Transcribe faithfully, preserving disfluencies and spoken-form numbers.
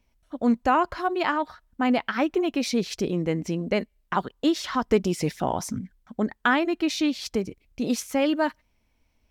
Und da kam mir auch meine eigene Geschichte in den Sinn, denn auch ich hatte diese Phasen. Und eine Geschichte, die ich selber